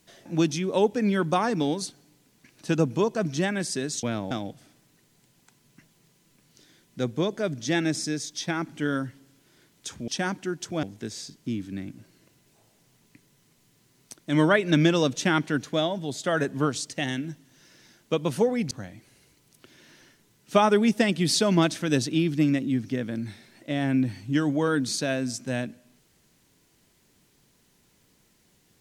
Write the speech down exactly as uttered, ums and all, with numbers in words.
Would you open your Bibles to the book of Genesis twelve? The book of Genesis chapter twelve, chapter twelve this evening. And we're right in the middle of chapter twelve. We'll start at verse ten. But before we pray, Father, we thank you so much for this evening that you've given. And your word says that